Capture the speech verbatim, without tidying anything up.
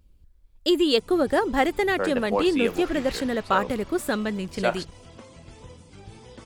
ఇది ఎక్కువగా భరతనాట్యం వంటి నృత్య ప్రదర్శనల పాటలకు సంబంధించినది.